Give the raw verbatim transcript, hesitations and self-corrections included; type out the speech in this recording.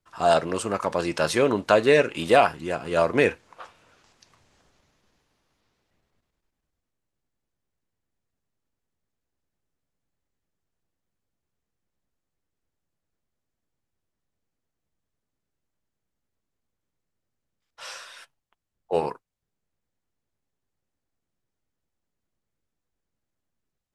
a darnos una capacitación, un taller y ya, y a, y a dormir. Por,